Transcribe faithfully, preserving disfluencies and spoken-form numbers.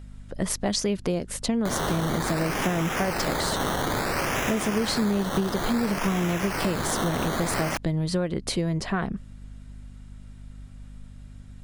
especially if the external spin is of a firm hard texture. Resolution may be dependent upon in every case where this has been resorted to in time.